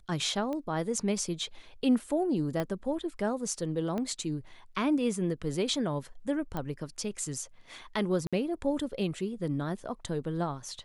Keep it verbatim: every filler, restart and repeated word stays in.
I shall, by this message, inform you that the Port of Galveston belongs to and is in the possession of the Republic of Texas and was made a port of entry the ninth of October last.